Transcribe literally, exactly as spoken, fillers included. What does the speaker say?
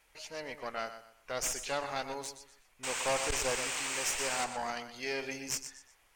نمی کند. دست کم هنوز نکات ظریفی مثل هماهنگی ریز